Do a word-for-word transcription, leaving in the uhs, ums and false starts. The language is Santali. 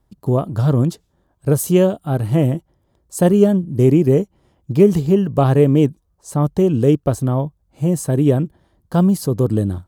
ᱠᱚᱣᱟᱜ ᱜᱷᱟᱨᱚᱸᱡᱽ ᱨᱟᱹᱥᱤᱭᱟᱹ ᱟᱨ ᱦᱮᱸ ᱥᱟᱹᱨᱤᱭᱟᱱ ᱰᱮᱨᱤ ᱨᱮ ᱜᱤᱞᱰᱦᱤᱞ ᱵᱟᱦᱨᱮ ᱢᱤᱫ ᱥᱟᱣᱛᱮ ᱞᱟᱹᱭ ᱯᱟᱥᱱᱟᱣ ᱦᱮᱸ ᱥᱟᱹᱨᱤᱭᱟᱱ ᱠᱟᱹᱢᱤ ᱥᱚᱫᱚᱨ ᱞᱮᱱᱟ ᱾